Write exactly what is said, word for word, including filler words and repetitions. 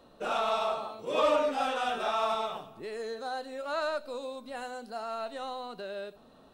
Ta, oh là là là. Dieu va du roc ou bien de la viande.